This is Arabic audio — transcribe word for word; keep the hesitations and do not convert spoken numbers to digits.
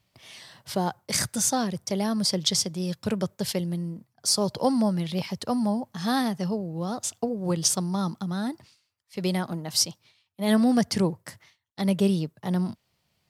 فاختصار التلامس الجسدي، قرب الطفل من صوت أمه، من ريحة أمه، هذا هو أول صمام أمان في بناء النفسي. يعني أنا مو متروك، أنا قريب، أنا